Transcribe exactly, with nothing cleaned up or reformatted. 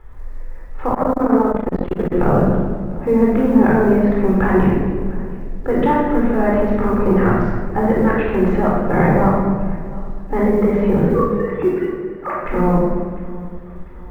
For Oberon was to be followed, who had been her earliest companion, but Jack preferred his pumpkin house, as it matched himself very well, and in this he was stupid after all.